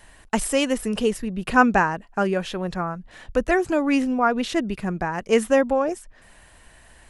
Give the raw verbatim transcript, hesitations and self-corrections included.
I say this in case we become bad, Alyosha went on. But there's no reason why we should become bad, is there, boys?